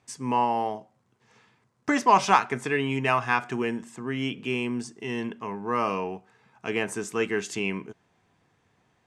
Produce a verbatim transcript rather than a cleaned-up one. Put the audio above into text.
small, pretty small shot considering you now have to win three games in a row against this Lakers team.